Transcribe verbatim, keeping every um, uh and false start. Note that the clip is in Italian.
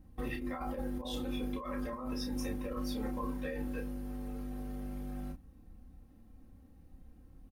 modificate possono effettuare chiamate senza interazione con l'utente.